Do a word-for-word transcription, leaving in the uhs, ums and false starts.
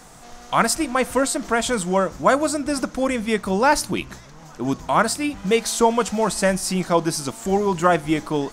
Honestly, my first impressions were, why wasn't this the podium vehicle last week? It would honestly make so much more sense seeing how this is a four-wheel drive vehicle